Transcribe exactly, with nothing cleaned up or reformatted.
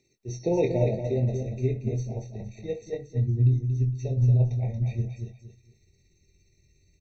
Historiker datieren das Ergebnis auf den vierzehnten Juli siebzehnhundertdreiundvierzig.